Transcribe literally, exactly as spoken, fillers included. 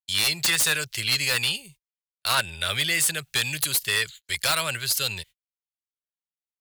ఏం చేశారో తెలీదుగాని ఆ నమిలేసిన పెన్ను చూస్తే వికారం అనిపిస్తోంది.